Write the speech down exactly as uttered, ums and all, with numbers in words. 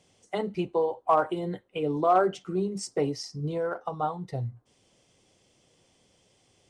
and people are in a large green space near a mountain.